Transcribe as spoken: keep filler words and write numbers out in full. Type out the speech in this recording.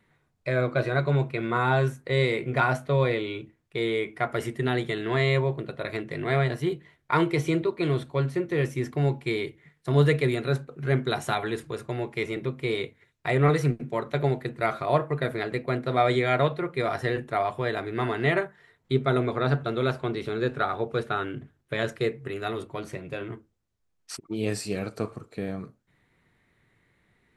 eh, ocasiona como que más eh, gasto el que capaciten a alguien nuevo, contratar gente nueva y así. Aunque siento que en los call centers sí es como que somos de que bien res- reemplazables, pues como que siento que a ellos no les importa como que el trabajador, porque al final de cuentas va a llegar otro que va a hacer el trabajo de la misma manera y para lo mejor aceptando las condiciones de trabajo pues tan feas que brindan los call centers, ¿no? Y es cierto, porque